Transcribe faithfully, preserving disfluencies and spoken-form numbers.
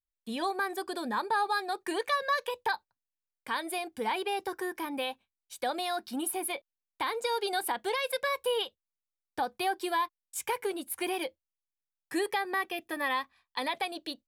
利用満足度ナンバーワンの空間マーケット。完全プライベート空間で人目を気にせず誕生日のサプライズパーティー。とっておきは近くに作れる。空間マーケットならあなたにぴったり。